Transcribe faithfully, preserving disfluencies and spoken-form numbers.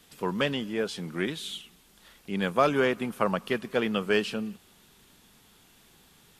for many years in Greece in evaluating pharmaceutical innovation